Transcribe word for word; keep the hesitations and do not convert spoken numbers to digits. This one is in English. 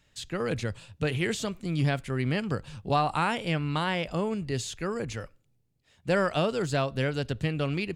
discourager. But here's something you have to remember. While I am my own discourager, there are others out there that depend on me to